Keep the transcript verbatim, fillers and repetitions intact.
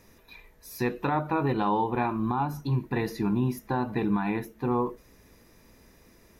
Se trata de la obra más impresionista del maestro.